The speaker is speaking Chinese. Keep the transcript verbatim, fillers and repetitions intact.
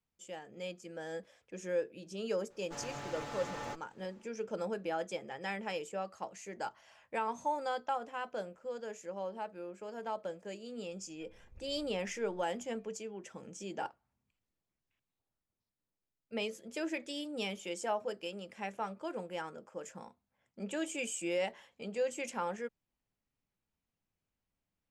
选那几门就是已经有点基础的课程了嘛，那就是可能会比较简单，但是它也需要考试的。然后呢，到他本科的时候，他比如说他到本科一年级，第一年是完全不计入成绩的。每次就是第一年学校会给你开放各种各样的课程，你就去学，你就去尝试。